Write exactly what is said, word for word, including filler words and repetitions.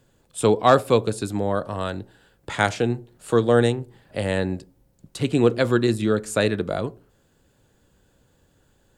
So our focus is more on passion for learning and taking whatever it is you're excited about